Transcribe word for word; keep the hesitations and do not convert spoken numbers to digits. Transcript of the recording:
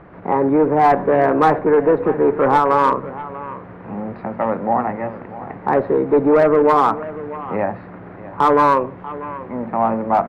And you've had uh, muscular dystrophy for how long? Mm, since I was born, I guess. I see. Did you ever walk? Yes. How long? Until I was about